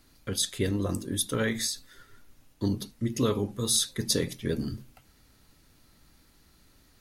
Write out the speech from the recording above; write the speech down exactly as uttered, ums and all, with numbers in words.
als Kernland Österreichs und Mitteleuropas gezeigt werden.